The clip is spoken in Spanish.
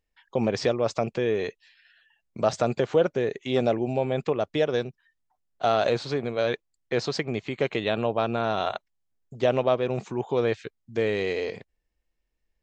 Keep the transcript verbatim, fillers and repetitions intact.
comercial bastante, bastante fuerte y en algún momento la pierden, ah, eso significa, eso significa que ya no van a, ya no va a haber un flujo de,